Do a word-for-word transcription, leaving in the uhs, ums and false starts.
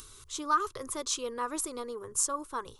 She laughed and said she had never seen anyone so funny.